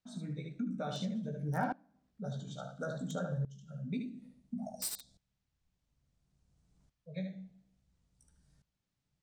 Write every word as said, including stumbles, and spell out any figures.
So we'll take two potassium, that will have plus two charge, plus two charge, minus two charge will be balanced. Okay.